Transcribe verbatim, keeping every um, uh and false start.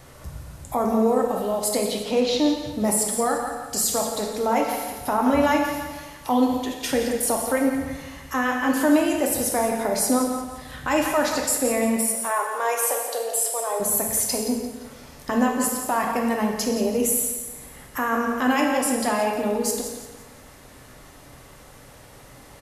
or more of lost education, missed work, disrupted life, family life, untreated suffering. Uh, and for me, this was very personal. I first experienced uh, my symptoms when I was sixteen, and that was back in the nineteen eighties. Um, and I wasn't diagnosed